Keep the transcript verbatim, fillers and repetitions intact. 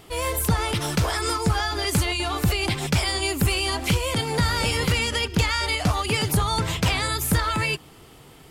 It's like when the world is at your feet and you V I P tonight. You either get it or you don't, and I'm sorry.